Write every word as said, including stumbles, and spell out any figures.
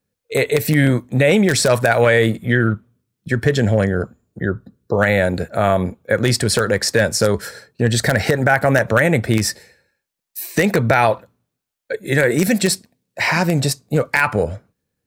if you name yourself that way, you're you're pigeonholing your your brand, um, at least to a certain extent. So, you know, just kind of hitting back on that branding piece. Think about, you know, even just having just, you know, Apple.